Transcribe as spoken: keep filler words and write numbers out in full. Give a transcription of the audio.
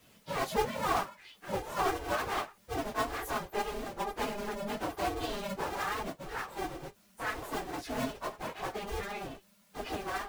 แต่ช่วยไม่บอกทุกคนว่าแบบคุณต้องหาสองเป็นหรือต้องเป็นมันไม่ต้องเป็นเองแต่ว่าเดี๋ยวคุณหาคนจ้างคนมาช่วยออกแบบให้ได้ง่ายโอเคว่า